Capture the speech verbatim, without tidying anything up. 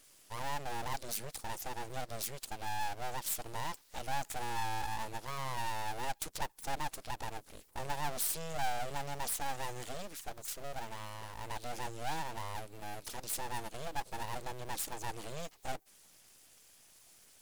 Ouais, mais on a des huîtres, on va faire revenir des huîtres à la Beauvoir-sur-Mer. Et donc, euh, on aura euh, voilà, toute la, vraiment toute la panoplie. On aura aussi euh, une animation en vannerie, parce que vous savez, on a, on a deux vannières, on a une tradition en vannerie, donc on aura une animation en vannerie. Euh,